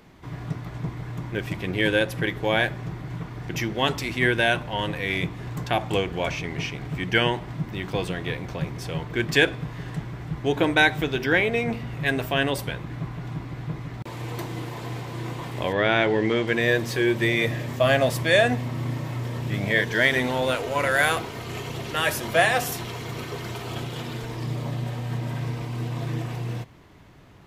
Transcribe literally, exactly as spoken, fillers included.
I don't know if you can hear that, it's pretty quiet. But you want to hear that on a top load washing machine. If you don't, your clothes aren't getting clean. So good tip. We'll come back for the draining and the final spin. All right, we're moving into the final spin. You can hear it draining all that water out nice and fast.